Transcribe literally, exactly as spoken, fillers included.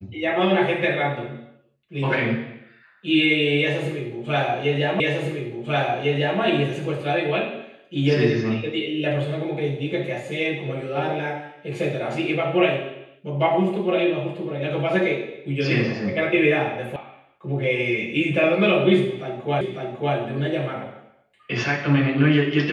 Y llama a una gente random. Okay. Y ella es así mismo, o sea, y él llama y es así mismo, o sea, y él llama y está secuestrada igual. Y sí, le, sí, sí. la persona como que indica qué hacer, cómo ayudarla, etcétera. Así, y va por ahí, va justo por ahí, va justo por ahí. Lo que pasa es que, yo sí, digo, sí, sí. es creatividad, de como que, y está dando lo mismo, tal cual, tal cual, de una llamada. Exactamente, no, y, y el